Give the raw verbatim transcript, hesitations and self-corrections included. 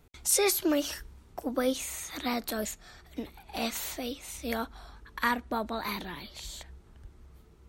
Sut mae gweithredoedd yn effeithio ar bobl eraill?